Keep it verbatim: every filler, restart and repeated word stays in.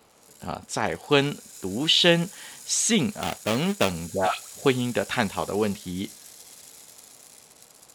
啊再婚、独身、性啊等等的婚姻的探讨的问题。